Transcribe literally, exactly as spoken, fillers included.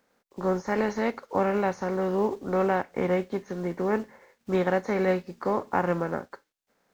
Gonzalezek horrela azaldu du nola eraikitzen dituen migratzaileekiko harremanak.